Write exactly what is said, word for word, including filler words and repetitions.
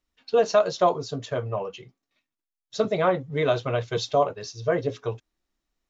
So let's start with some terminology. Something I realized when I first started this is very difficult